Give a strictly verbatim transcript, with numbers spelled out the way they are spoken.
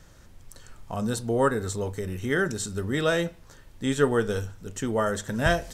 On this board, it is located here. This is the relay. These are where the, the two wires connect.